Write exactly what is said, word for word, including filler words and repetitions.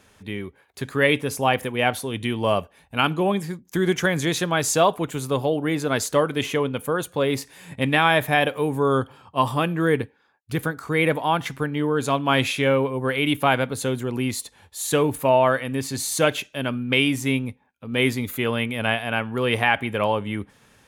do to create this life that we absolutely do love. And I'm going th- through the transition myself, which was the whole reason I started the show in the first place. And now I've had over a hundred different creative entrepreneurs on my show, over eighty-five episodes released so far. And this is such an amazing, amazing feeling. And I, and I'm really happy that all of you